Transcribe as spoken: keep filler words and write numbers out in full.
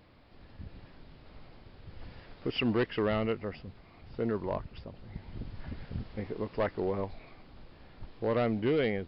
Put some bricks around it or some cinder block or something. Make it look like a well. What I'm doing is